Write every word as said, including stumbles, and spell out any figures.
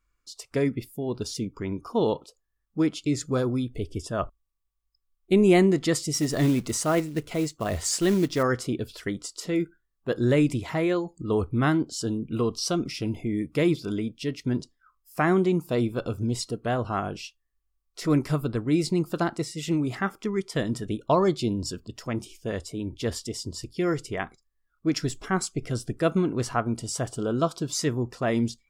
to go before the Supreme Court, which is where we pick it up. In the end, the justices only decided the case by a slim majority of three to two, but Lady Hale, Lord Mance and Lord Sumption, who gave the lead judgment, found in favour of Mister Belhage. To uncover the reasoning for that decision, we have to return to the origins of the twenty thirteen Justice and Security Act, which was passed because the government was having to settle a lot of civil claims